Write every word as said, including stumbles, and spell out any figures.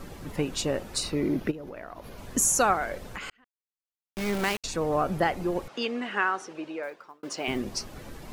feature to be aware of. So you make sure that your in-house video content